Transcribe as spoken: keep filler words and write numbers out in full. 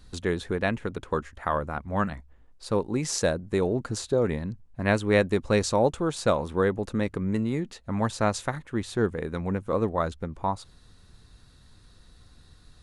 visitors who had entered the torture tower that morning. So at least said the old custodian, and as we had the place all to ourselves, were able to make a minute and more satisfactory survey than would have otherwise been possible.